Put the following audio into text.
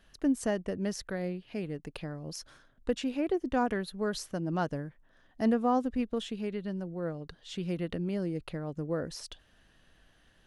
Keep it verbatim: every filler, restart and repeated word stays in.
It's been said that Miss Grey hated the Carrolls, but she hated the daughters worse than the mother, and of all the people she hated in the world, she hated Amelia Carroll the worst.